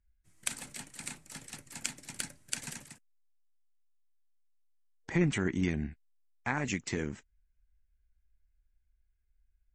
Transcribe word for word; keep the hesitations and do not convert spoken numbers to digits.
Painter Ian. Adjective.